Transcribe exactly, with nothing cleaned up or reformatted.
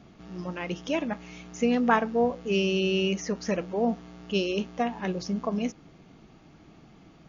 pulmonar izquierda. Sin embargo, eh, se observó que esta a los cinco meses